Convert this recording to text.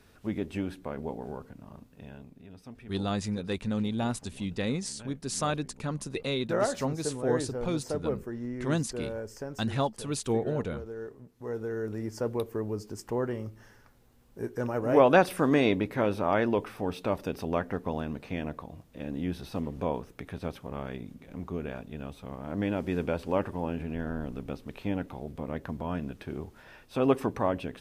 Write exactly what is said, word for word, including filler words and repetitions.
We get juiced by what we're working on, and you know, some people realizing that they can only last a few days, we've decided to come to the aid of the strongest force opposed to them, Kerensky, uh, and help to restore order. Whether, whether the subwoofer was distorting, am I right? Well, that's for me, because I look for stuff that's electrical and mechanical, and uses some of both, because that's what I am good at. You know, so I may not be the best electrical engineer or the best mechanical, but I combine the two. So I look for projects